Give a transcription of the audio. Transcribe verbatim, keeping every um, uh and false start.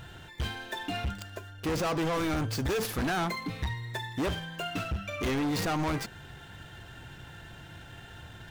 Guess I'll be holding on to this for now. Yep. Even you sound more